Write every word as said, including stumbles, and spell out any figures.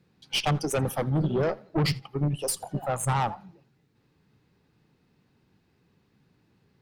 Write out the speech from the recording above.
stammte seine Familie ursprünglich aus Khurasan.